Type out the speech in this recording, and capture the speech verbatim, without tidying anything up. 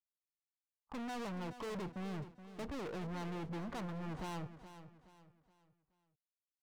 Hôm nay là ngày cô được nghỉ, có thể ở nhà lười biếng cả một ngày dài.